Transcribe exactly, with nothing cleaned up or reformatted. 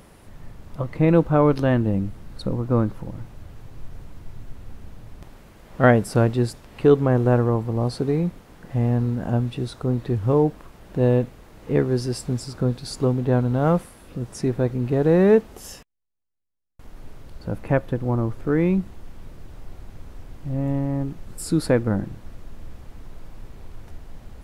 Volcano-powered landing. That's what we're going for. Alright, so I just killed my lateral velocity, and I'm just going to hope that air resistance is going to slow me down enough. Let's see if I can get it. So I've capped at one oh three, and suicide burn.